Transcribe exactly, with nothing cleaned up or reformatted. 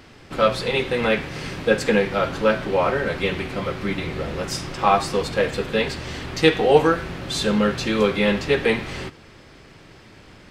Cups, anything like that's going to uh, collect water and again become a breeding ground. Let's toss those types of things. Tip over, similar to again tipping.